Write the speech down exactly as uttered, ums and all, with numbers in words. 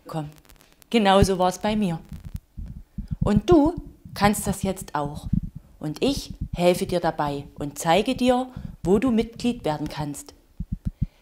Komm, genauso war es bei mir. Und du kannst das jetzt auch. Und ich helfe dir dabei und zeige dir, wo du Mitglied werden kannst.